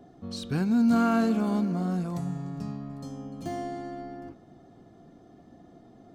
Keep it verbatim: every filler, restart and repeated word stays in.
Spend the night on my own.